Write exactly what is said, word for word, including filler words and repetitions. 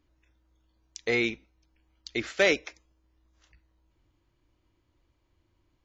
a a fake